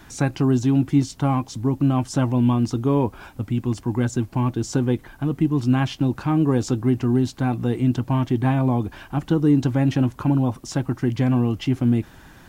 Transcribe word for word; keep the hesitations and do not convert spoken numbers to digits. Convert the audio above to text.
set to resume peace talks broken off several months ago. The People's Progressive Party Civic and the People's National Congress agreed to restart the inter-party dialogue after the intervention of Commonwealth Secretary General Chief Emeka